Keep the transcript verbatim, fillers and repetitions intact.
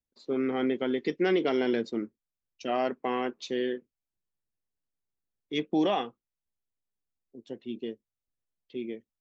लहसुन, हाँ निकालिए। कितना निकालना है लहसुन? चार, पाँच, छः? एक पूरा? अच्छा ठीक है। ठीक है।